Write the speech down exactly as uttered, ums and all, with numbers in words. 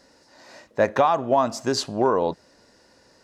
that God wants this world